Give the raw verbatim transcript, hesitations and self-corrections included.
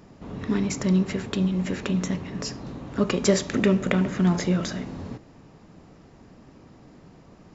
Mine is turning fifteen in fifteen seconds. Okay, just don't put down the phone, I'll see you outside.